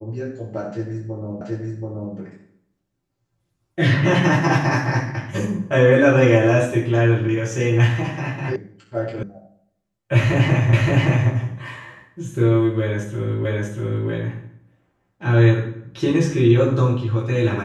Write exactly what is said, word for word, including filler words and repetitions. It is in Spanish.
Bien, comparte el mismo nombre, el mismo nombre. Ahí me la regalaste, claro, el río Sena. Para que Estuvo muy buena, estuvo muy buena, estuvo muy buena. A ver, ¿quién escribió Don Quijote de la